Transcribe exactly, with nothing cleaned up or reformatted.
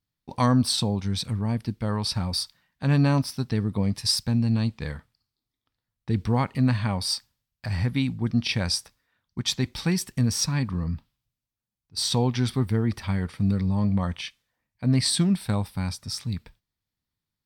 Armed soldiers arrived at Beryl's house and announced that they were going to spend the night there. They brought in the house a heavy wooden chest, which they placed in a side room. The soldiers were very tired from their long march, and they soon fell fast asleep.